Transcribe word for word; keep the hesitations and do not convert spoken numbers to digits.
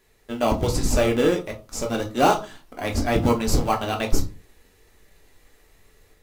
ഇതിന്റെ opposite side x എന്ന് എടുക്കുക. ഹൈപ്പോട്ടനസ് one ആണ്. x